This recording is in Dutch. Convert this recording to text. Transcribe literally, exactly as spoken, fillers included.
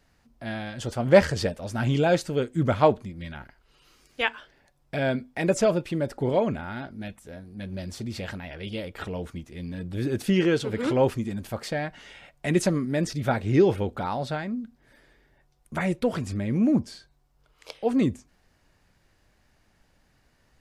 uh, een soort van weggezet. Als nou, hier luisteren we überhaupt niet meer naar. Ja. Um, en datzelfde heb je met corona, met, uh, met mensen die zeggen, nou ja, weet je, ik geloof niet in uh, de, het virus of mm-hmm. ik geloof niet in het vaccin. En dit zijn mensen die vaak heel vocaal zijn, waar je toch iets mee moet. Of niet?